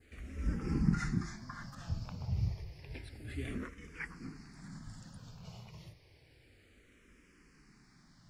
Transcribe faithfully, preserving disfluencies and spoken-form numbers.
Scusiamo.